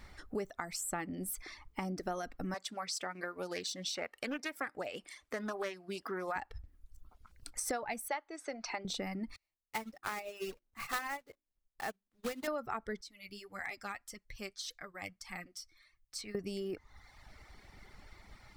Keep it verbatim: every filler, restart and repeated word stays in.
with our sons and develop a much more stronger relationship in a different way than the way we grew up. So I set this intention, and I had a window of opportunity where I got to pitch a red tent to the